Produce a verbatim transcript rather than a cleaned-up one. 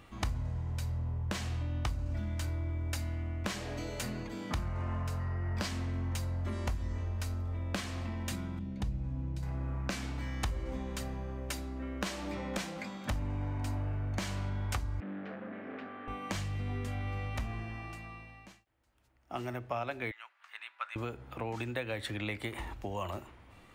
അങ്ങനെ പാലം കഴിഞ്ഞു. ഇനി പതിവ് റോഡിൻ്റെ കാഴ്ചകളിലേക്ക് പോവാണ്.